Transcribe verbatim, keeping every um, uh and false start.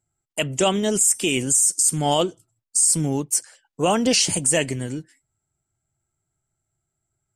Abdominal scales small, smooth, roundish hexagonal.